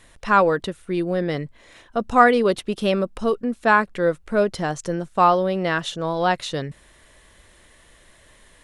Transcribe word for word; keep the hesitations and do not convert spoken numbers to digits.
power to free women, a party which became a potent factor of protest in the following national election.